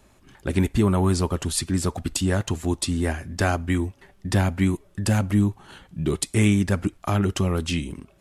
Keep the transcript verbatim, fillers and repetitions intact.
Lakini pia unaweza ukatusikiliza kupitia tovuti ya double-u double-u double-u dot a w r dot org.